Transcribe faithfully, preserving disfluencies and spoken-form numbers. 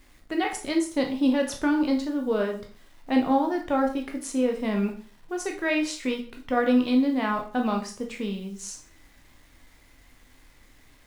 The next instant he had sprung into the wood, and all that Dorothy could see of him was a gray streak darting in and out amongst the trees.